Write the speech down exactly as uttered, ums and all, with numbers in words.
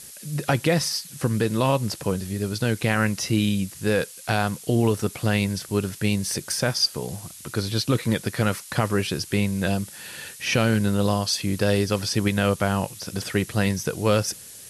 I guess from bin Laden's point of view, there was no guarantee that um, all of the planes would have been successful, because just looking at the kind of coverage that's been um, shown in the last few days, obviously we know about the three planes that were